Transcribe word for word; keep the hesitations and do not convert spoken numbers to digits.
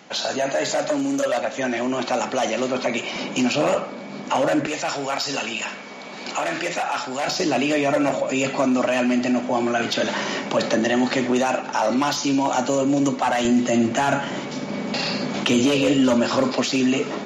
Ya está todo el mundo de vacaciones, uno está en la playa, el otro está aquí. Y nosotros, ahora empieza a jugarse la liga. Ahora empieza a jugarse la liga y ahora no, y es cuando realmente nos jugamos la bichuela. Pues tendremos que cuidar al máximo a todo el mundo para intentar que llegue lo mejor posible